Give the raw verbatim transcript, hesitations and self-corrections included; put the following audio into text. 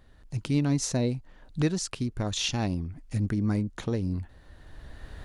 Again I say, let us keep our shame and be made clean.